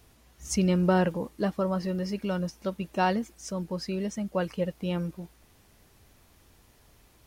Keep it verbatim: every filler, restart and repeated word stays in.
Sin embargo, la formación de ciclones tropicales son posibles en cualquier tiempo.